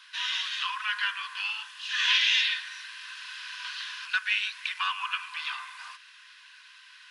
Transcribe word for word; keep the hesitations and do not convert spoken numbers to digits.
Dona Kano tu Nabi Imamul Anbiya.